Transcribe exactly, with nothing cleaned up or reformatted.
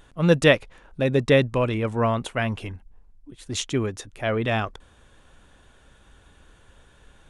On the deck lay the dead body of Rance Rankin, which the stewards had carried out.